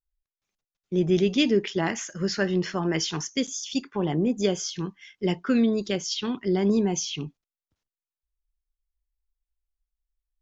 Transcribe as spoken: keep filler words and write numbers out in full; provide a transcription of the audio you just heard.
Les délégués de classe reçoivent une formation spécifique pour la médiation, la communication, l'animation.